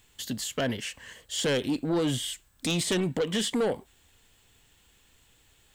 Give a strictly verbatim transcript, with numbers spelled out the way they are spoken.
to Spanish, so it was decent, but just not